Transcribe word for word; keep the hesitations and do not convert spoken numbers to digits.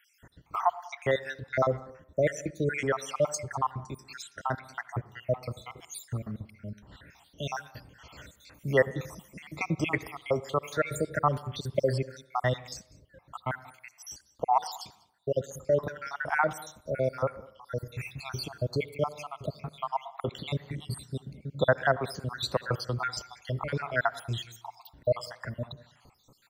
complicated, but basically your sourcing account is described like a part of service management. And yeah, you, you can deactivate your service account, which is basically like um, post what's called ads, uh, that everything restores, so that's like an other action.